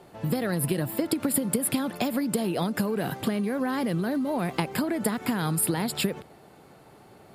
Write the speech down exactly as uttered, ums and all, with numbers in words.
Veterans get a fifty percent discount every day on Coda. Plan your ride and learn more at coda dot com slash trip.